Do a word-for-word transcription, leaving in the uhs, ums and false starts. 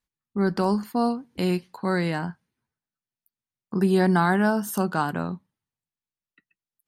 Rodolfo A. Coria, Leonardo Salgado.